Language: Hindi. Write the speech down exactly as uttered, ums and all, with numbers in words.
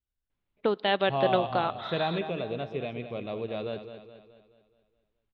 होता है बर्तनों हाँ का। हाँ, सिरेमिक अलग है ना, सिरेमिक वाला वो ज्यादा।